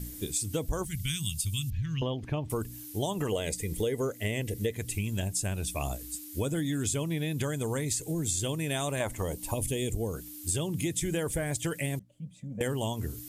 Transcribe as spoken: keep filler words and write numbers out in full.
It's the perfect balance of unparalleled comfort, longer-lasting flavor, and nicotine that satisfies. Whether you're zoning in during the race or zoning out after a tough day at work, Zone gets you there faster and keeps you there longer.